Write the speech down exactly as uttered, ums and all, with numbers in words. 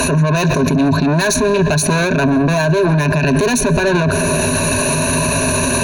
Roberto tiene un gimnasio en el paseo Ramón Beade, una carretera separa el local.